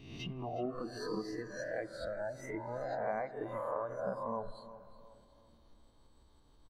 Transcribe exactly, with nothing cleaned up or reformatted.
Sim, roupas escocesas tradicionais seriam as marcas de fora das mãos.